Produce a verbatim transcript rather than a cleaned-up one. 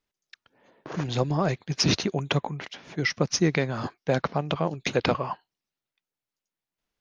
Im Sommer eignet sich die Unterkunft für Spaziergänger, Bergwanderer und Kletterer.